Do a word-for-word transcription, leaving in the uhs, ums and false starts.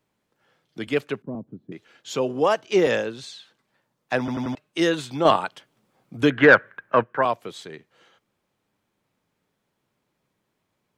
The gift of prophecy. So what is and what is not the gift of prophecy?